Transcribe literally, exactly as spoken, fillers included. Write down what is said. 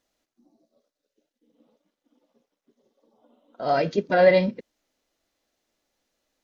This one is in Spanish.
Ay, qué padre.